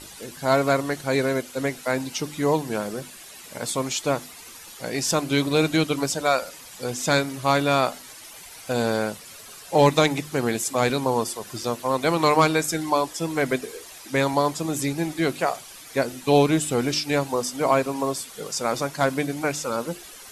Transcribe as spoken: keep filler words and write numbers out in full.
e, karar vermek, hayır evet demek bence çok iyi olmuyor abi. Yani sonuçta e, insan duyguları diyordur mesela, e, sen hala e, oradan gitmemelisin, ayrılmamalısın o kızdan falan diyor ama normalde senin mantığın ve bede- benim mantığının, zihnin diyor ki ya doğruyu söyle, şunu yapmalısın diyor, ayrılmalısın diyor. Mesela sen kalbini dinlersen abi,